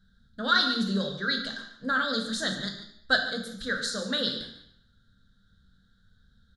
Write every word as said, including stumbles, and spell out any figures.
Now I use the old Eureka, not only for sentiment, but it's the purest so made.